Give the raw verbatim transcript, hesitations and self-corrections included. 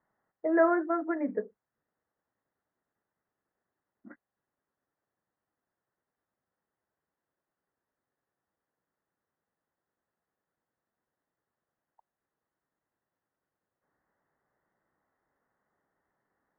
El lobo es más bonito.